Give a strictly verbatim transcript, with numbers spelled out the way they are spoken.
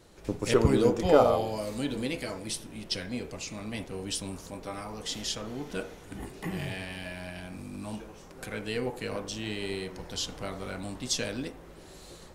non possiamo e poi dopo noi domenica abbiamo visto, cioè io personalmente ho visto un Fontanaudax in salute, eh, non credevo che oggi potesse perdere a Monticelli,